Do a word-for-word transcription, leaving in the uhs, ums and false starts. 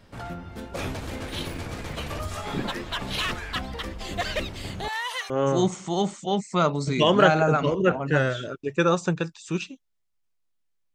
اه اوف اوف اوف يا ابو انت زيد، عمرك لا لا لا انت ما عمرك آه، اقولكش. قبل كده اصلا كلت سوشي؟